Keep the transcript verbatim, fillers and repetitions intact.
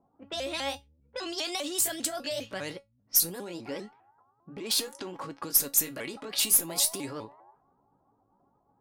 है, तुम ये नहीं समझोगे। पर सुनो ईगल, बेशक तुम खुद को सबसे बड़ी पक्षी समझती हो,